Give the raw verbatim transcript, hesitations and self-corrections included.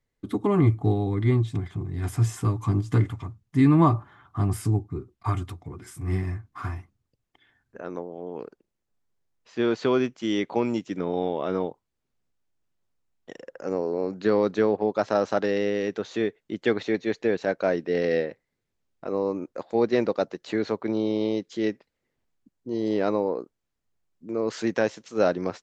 いうところに、こう、現地の人の優しさを感じたりとかっていうのは、あの、すごくあるところですね。はい。あの、正直、今日の、あの、あの情、情報化さ、されとし一極集中している社会で、あの方言とかって中速に、にあのの衰退しつつあります